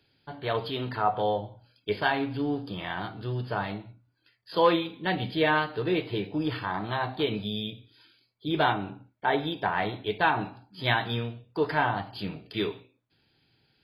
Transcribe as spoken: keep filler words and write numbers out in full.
调整骹步，会使愈行愈在。所以咱伫遮就要提几项啊建议，希望台语台会当正样搁较上桥。